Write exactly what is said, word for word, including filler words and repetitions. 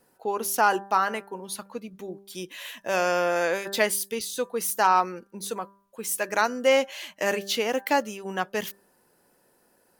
corsa al pane con un sacco di buchi, uh, c'è spesso questa, insomma, questa grande eh, ricerca di una perfezione